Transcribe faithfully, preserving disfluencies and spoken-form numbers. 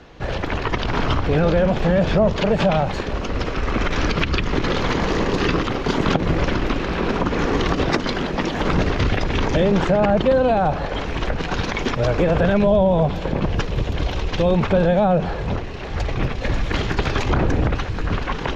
Que no queremos tener sorpresas. Entra la piedra. Pues aquí la tenemos, todo un pedregal.